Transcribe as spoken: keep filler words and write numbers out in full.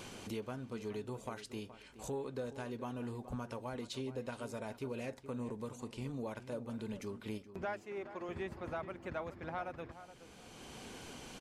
دیوبند په جوړېدو خوښ دي، خو د طالبانو له حکومت غواړي چې د دغه زراعتي ولایت په نورو برخو کې هم ورته بندونه جوړ کړي. داسې پروژې په زابل کې دا اوس په الحال